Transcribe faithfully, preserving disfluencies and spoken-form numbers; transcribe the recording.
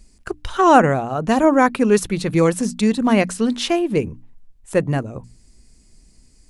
"Kapara, that oracular speech of yours is due to my excellent shaving," said Nello.